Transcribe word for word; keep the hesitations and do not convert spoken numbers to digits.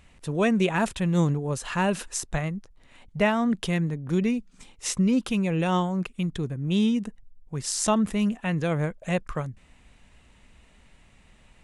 So when the afternoon was half spent, down came the goody, sneaking along into the mead with something under her apron.